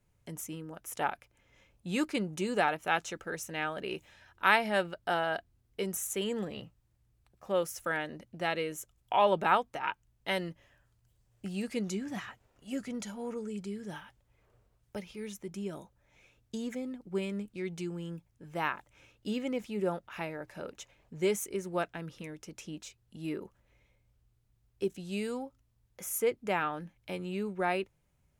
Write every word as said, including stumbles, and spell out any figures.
and seeing what stuck. You can do that if that's your personality. I have a insanely close friend that is all about that. And you can do that. You can totally do that. But here's the deal. Even when you're doing that, even if you don't hire a coach, this is what I'm here to teach you. If you sit down and you write